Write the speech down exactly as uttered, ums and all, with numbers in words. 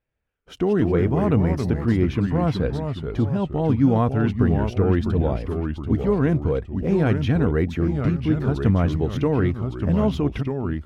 Storywave automates the creation process to help all you authors bring your stories to life. With your input, A I generates your deeply customizable story and also